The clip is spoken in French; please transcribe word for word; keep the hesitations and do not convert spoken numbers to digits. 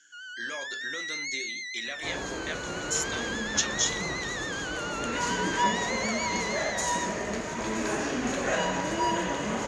Lord Londonderry est l'arrière-grand-père de Winston Churchill.